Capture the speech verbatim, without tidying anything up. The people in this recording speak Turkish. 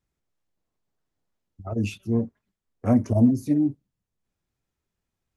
Ya işte ben kendisinin